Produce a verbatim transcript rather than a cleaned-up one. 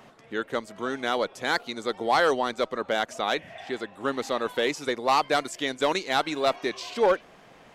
Here comes Brune now attacking as Aguirre winds up on her backside. She has a grimace on her face as they lob down to Scanzoni. Abby left it short.